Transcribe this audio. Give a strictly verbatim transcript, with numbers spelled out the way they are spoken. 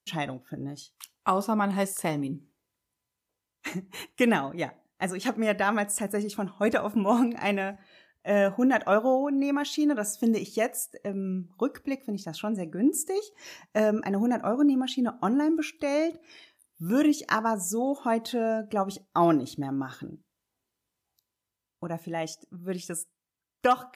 Entscheidung, finde ich. Außer man heißt Selmin. Genau, ja. Also ich habe mir damals tatsächlich von heute auf morgen eine äh, hundert-Euro-Nähmaschine, das finde ich jetzt im Rückblick, finde ich das schon sehr günstig, ähm, eine hundert-Euro-Nähmaschine online bestellt, würde ich aber so heute, glaube ich, auch nicht mehr machen. Oder vielleicht würde ich das doch